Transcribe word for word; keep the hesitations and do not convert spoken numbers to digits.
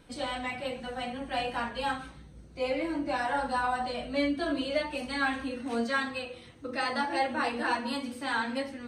मैं एक दफा इन्हू ट्राई करते हैं ते भी हम तैयार हो गया वा ते मैंने तो उम्मीद है कि इहदे नाल ठीक हो जाएंगे। बकायदा फिर भाई घर दी जिस आएंगे